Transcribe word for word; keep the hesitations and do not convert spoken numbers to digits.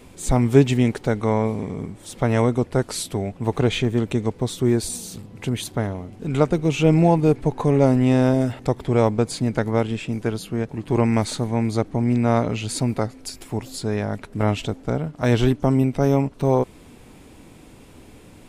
Sam wydźwięk tego wspaniałego tekstu w okresie Wielkiego Postu jest czymś wspaniałym. Dlatego, że młode pokolenie, to, które obecnie tak bardziej się interesuje kulturą masową, zapomina, że są tacy twórcy jak Brandstätter, a jeżeli pamiętają, to